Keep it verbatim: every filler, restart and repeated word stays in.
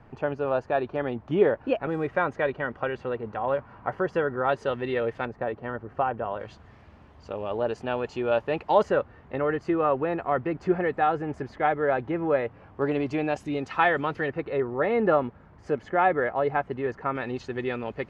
in terms of uh, Scotty Cameron gear. Yeah. I mean, we found Scotty Cameron putters for like a dollar. Our first ever garage sale video, we found a Scotty Cameron for five dollars. So uh, let us know what you uh, think. Also, in order to uh, win our big two hundred thousand subscriber uh, giveaway, we're going to be doing this the entire month. We're going to pick a random subscriber. All you have to do is comment on each of the video, and they'll pick